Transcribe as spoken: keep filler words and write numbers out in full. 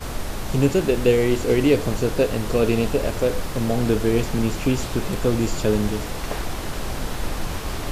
He noted that there is already a concerted and coordinated effort among the various ministries to tackle these challenges.